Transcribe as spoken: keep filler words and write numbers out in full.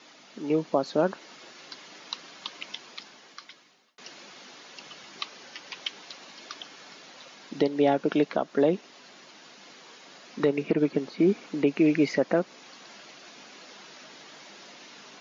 new password. Then we have to click apply. Then here we can see DigiWiki setup.